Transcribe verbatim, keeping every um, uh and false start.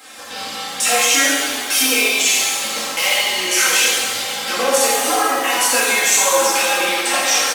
Texture, pH, and nutrition. The most important aspect of your soil is going to be your texture.